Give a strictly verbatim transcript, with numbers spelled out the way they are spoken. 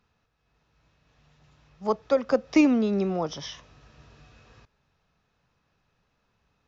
вот только ты мне не можешь